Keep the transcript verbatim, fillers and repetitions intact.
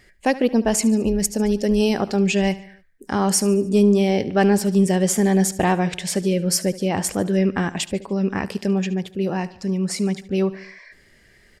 Fakt pri tom pasívnom investovaní to nie je o tom, že som denne dvanásť hodín zavesená na správach, čo sa deje vo svete a sledujem a, a špekulujem a aký to môže mať vplyv a aký to nemusí mať vplyv.